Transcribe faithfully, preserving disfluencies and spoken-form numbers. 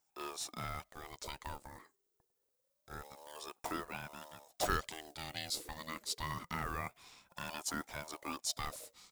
is uh, going to take over uh, music programming and tracking duties for the next uh, era, and it's all kinds of great stuff.